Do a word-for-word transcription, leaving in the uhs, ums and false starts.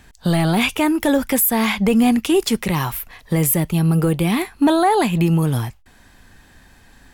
Lelehkan keluh kesah dengan keju Kraft. Lezatnya menggoda, meleleh di mulut.